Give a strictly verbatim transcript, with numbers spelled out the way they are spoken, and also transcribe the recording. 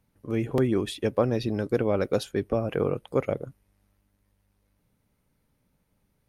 Või hoius ja pane sinna kõrvale kas või paar eurot korraga.